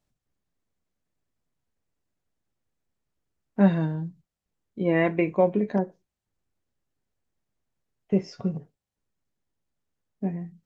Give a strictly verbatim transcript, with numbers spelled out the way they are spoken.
Aham. E é bem complicado ter esse cuidado. É.